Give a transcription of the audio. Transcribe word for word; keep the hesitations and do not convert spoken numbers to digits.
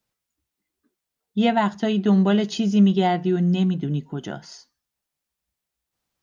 یه وقتایی دنبال چیزی میگردی و نمیدونی کجاست.